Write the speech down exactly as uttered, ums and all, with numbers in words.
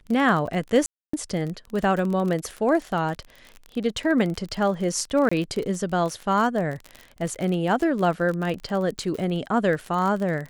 Now, at this instant, without a moment's forethought, he determined to tell his story to Isabel's father, as any other lover might tell it to any other father.